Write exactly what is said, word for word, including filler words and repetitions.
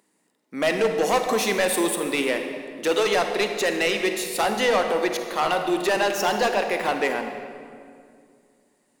ਮੈਨੂੰ ਬਹੁਤ ਖੁਸ਼ੀ ਮਹਿਸੂਸ ਹੁੰਦੀ ਹੈ ਜਦੋਂ ਯਾਤਰੀ ਚੇਨਈ ਵਿੱਚ ਸਾਂਝੇ ਆਟੋ ਵਿੱਚ ਖਾਣਾ ਦੂਜਿਆਂ ਨਾਲ ਸਾਂਝਾ ਕਰਕੇ ਖਾਂਦੇ ਹਨ।